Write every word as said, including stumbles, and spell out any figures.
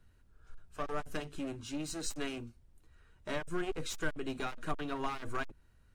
Father, I thank you in Jesus' name. Every extremity, God, coming alive right